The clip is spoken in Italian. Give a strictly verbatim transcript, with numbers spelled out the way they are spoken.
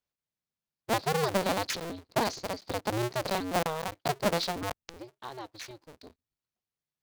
La forma delle lezioni può essere strettamente triangolare oppure formabile ad apice acuto.